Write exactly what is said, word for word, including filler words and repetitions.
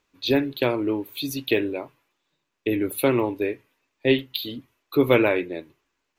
Giancarlo Fisichella et le Finlandais Heikki Kovalainen.